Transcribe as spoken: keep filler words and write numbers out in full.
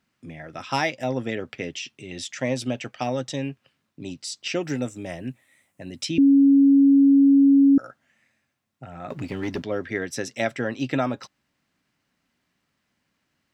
Mare. The high elevator pitch is Transmetropolitan meets Children of Men, and the T. Uh, we can read the blurb here. It says, after an economic